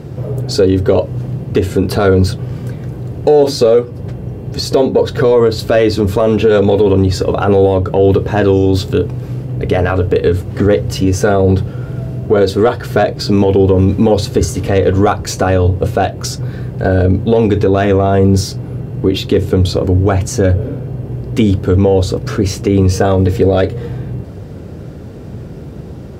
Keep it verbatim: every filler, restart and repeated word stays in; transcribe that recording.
so you've got different tones. Also, the Stompbox Chorus phaser and flanger modelled on your sort of analogue older pedals that again add a bit of grit to your sound, whereas the rack effects are modelled on more sophisticated rack style effects, um, longer delay lines which give them sort of a wetter, deeper, more sort of pristine sound if you like.